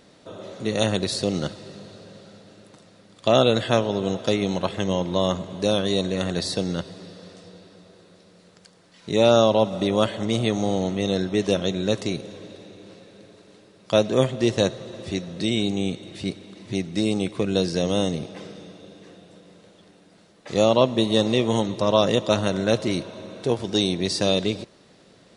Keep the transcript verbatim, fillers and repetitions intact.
لأهل السنة. قال الحافظ ابن القيم رحمه الله داعيا لأهل السنة: يا رب واحمهم من البدع التي قد أحدثت في الدين في, في الدين كل الزمان. يا رب جنبهم طرائقها التي تفضي بسالك